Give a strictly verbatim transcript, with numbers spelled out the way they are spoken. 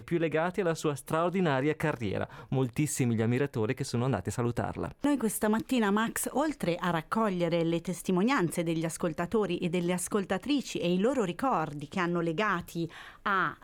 più legati alla sua straordinaria carriera. Moltissimi gli ammiratori che sono andati a salutarla. Noi questa mattina, Max, oltre a raccogliere le testimonianze degli ascoltatori e delle ascoltatrici e i loro ricordi che hanno legati a